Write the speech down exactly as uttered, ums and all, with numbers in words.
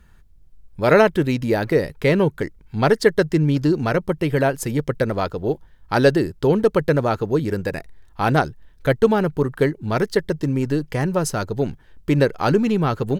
வரலாற்று ரீதியாக, கேனோக்கள் மரச் சட்டத்தின் மீது மரப்பட்டைகளால் செய்யப்பட்டனவாகவோ அல்லது தோண்டப்பட்டனவாகவோ இருந்தன, ஆனால் கட்டுமானப் பொருட்கள் மரச் சட்டத்தின் மீது கேன்வாஸாகவும் பின்னர் அலுமினியமாகவும்